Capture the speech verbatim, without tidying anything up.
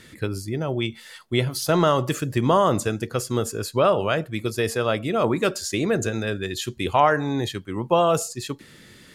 because, you know, we we have somehow different demands, and the customers as well, right? Because they say like, you know, we got to Siemens and it should be hardened, it should be robust, it should be